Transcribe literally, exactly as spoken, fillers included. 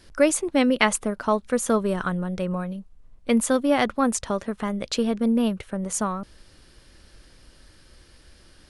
Grace and Mammy Esther called for Sylvia on Monday morning, and Sylvia at once told her friend that she had been named from the song.